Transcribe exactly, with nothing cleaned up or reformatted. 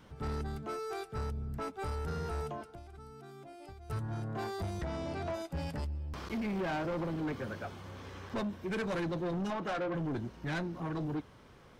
ഇനി ഈ ആരോപണങ്ങളിലേക്ക് കിടക്കാം. അപ്പം ഇവര് പറയുന്നത് ഒന്നാമത്തെ ആരോപണം മുടിഞ്ഞു, ഞാൻ അവിടെ മുറി